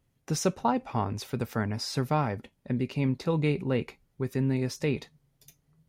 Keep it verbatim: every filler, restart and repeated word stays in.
The supply ponds for the furnace survived and became Tilgate Lake within the estate.